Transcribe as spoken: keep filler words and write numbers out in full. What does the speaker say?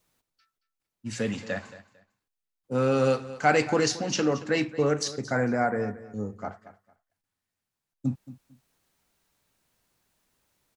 diferite, care corespund celor trei părți pe care le are cartea.